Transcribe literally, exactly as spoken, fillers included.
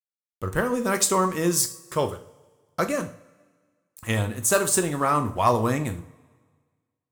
But apparently the next storm is COVID again. And instead of sitting around wallowing and